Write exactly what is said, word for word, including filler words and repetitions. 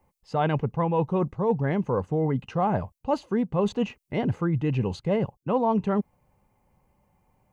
Sign up with promo code PROGRAM for a four-week trial, plus free postage and a free digital scale. No long-term...